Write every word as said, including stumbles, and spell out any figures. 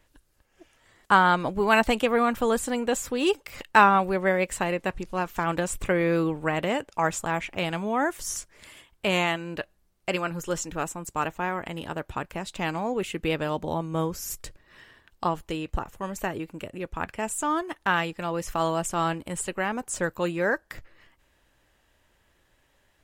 Um, we want to thank everyone for listening this week. Uh, we're very excited that people have found us through Reddit, r slash Animorphs. And anyone who's listened to us on Spotify or any other podcast channel, we should be available on most of the platforms that you can get your podcasts on. Uh, you can always follow us on Instagram at Circle Yerk.